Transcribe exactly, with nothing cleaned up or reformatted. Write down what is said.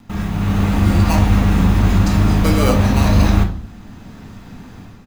เบื่ออะไรอ่ะ